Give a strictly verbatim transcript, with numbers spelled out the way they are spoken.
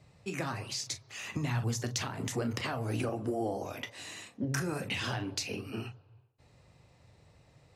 Geist, now is the time to empower your ward. Good hunting.